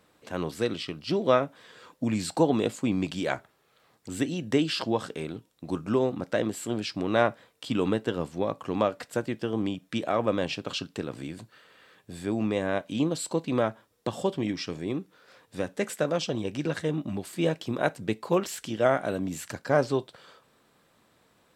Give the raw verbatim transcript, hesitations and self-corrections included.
את הנוזל של ג'ורה ולזכור מאיפה היא מגיעה. זה אי די שכוח אל, גודלו מאתיים עשרים ושמונה קילומטר רבוע, כלומר קצת יותר מפי ארבע מהשטח של תל אביב, והוא מהאיים הסקוטיים הפחות מיושבים, והטקסט הבא שאני אגיד לכם מופיע כמעט בכל סקירה על המזקקה הזאת,